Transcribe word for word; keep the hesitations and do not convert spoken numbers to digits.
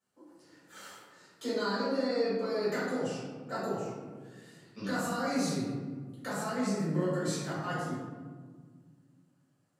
και να είναι ε, κακός. κακός. Mm. Καθαρίζει, καθαρίζει την πρόκριση καπάκι.